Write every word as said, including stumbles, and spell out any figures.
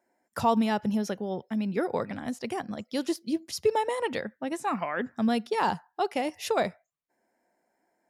called me up and he was like, well, I mean, you're organized again. Like, you'll just, you just be my manager. Like, it's not hard. I'm like, yeah, okay, sure.